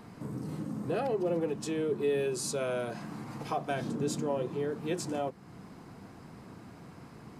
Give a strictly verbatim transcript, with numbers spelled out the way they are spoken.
Now what I'm going to do is uh, hop back to this drawing here. It's now